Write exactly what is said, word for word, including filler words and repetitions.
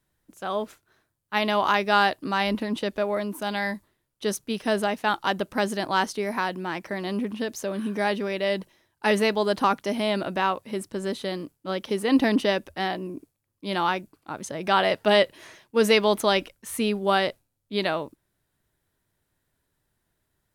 itself. I know I got my internship at Wharton Center just because I found uh, the president last year had my current internship. So when he graduated, I was able to talk to him about his position, like his internship. And, you know, I obviously I got it, but was able to like see what, you know,